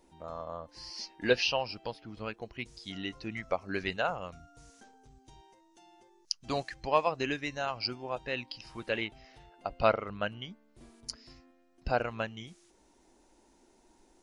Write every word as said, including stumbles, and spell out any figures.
Ben, l'œuf change, je pense que vous aurez compris qu'il est tenu par le vénard. Donc pour avoir des levénards, je vous rappelle qu'il faut aller à Parmanie. Parmanie.